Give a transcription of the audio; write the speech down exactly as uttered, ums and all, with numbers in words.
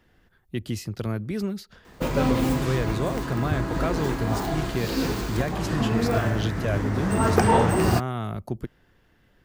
якийсь інтернет-бізнес, твоя візуалка має показувати, наскільки якіснішим стане життя людини, на купить